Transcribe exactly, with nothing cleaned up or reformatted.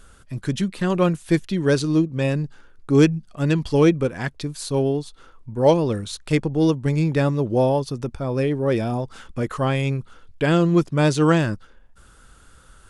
And could you count on fifty resolute men, good, unemployed but active souls, brawlers capable of bringing down the walls of the Palais Royal by crying, "Down with Mazarin"?